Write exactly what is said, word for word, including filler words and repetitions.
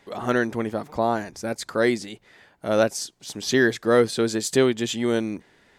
one hundred twenty-five clients. That's crazy. Uh, that's some serious growth. So is it still just you and